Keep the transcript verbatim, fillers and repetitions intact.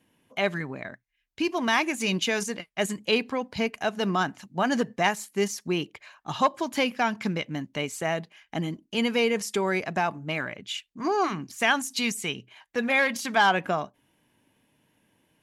everywhere. People magazine chose it as an April pick of the month, one of the best this week. A hopeful take on commitment, they said, and an innovative story about marriage. Mmm, sounds juicy. The Marriage Sabbatical.